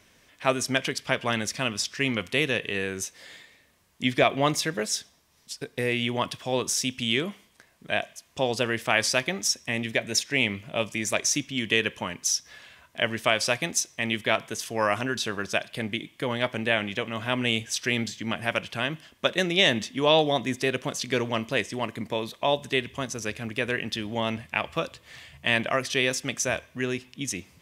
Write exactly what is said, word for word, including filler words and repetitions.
How this metrics pipeline is kind of a stream of data is you've got one service, uh, you want to pull its C P U, that pulls every five seconds, and you've got this stream of these like C P U data points every five seconds, and you've got this for one hundred servers that can be going up and down. You don't know how many streams you might have at a time, but in the end, you all want these data points to go to one place. You want to compose all the data points as they come together into one output, and ArcsJS makes that really easy.